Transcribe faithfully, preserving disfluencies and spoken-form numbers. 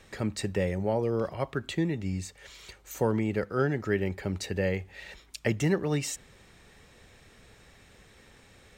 income today. And while there were opportunities for me to earn a great income today, I didn't really